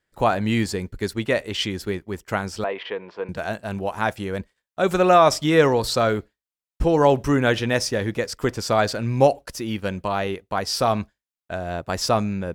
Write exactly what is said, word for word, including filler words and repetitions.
quite amusing because we get issues with, with translations and uh, and what have you. And over the last year or so, poor old Bruno Genesio, who gets criticised and mocked even by by some uh, by some uh,